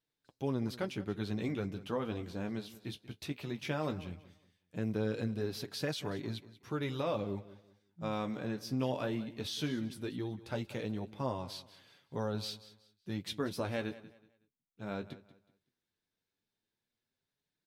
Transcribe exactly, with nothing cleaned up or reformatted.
born in this country, because in England the driving exam is, is particularly challenging, and the and the success rate is pretty low, um, and it's not a assumed that you'll take it and you'll pass. Whereas the experience I had at uh,